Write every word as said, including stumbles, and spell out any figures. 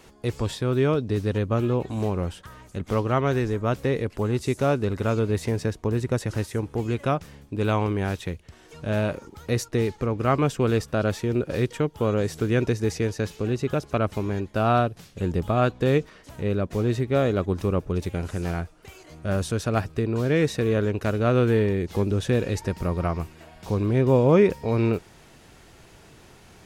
episodio de Derribando Muros, el programa de debate y política del grado de Ciencias Políticas y Gestión Pública de la U M H. Uh, este programa suele estar haciendo, hecho por estudiantes de Ciencias Políticas para fomentar el debate, eh, la política y la cultura política en general. Uh, soy Salah Tenuere y sería el encargado de conducir este programa. Conmigo hoy un